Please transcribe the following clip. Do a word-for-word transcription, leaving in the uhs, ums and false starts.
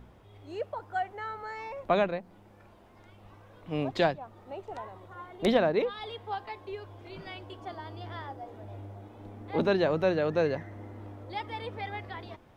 ये पकड़ना मैं पकड़ रहे हम्म चल नहीं चलाना नहीं चला रही खाली पॉकेट ड्यूक तीन सौ नब्बे चलाने आ गई उतर जा उतर जा उतर जा ले तेरी फेवरेट गाड़ी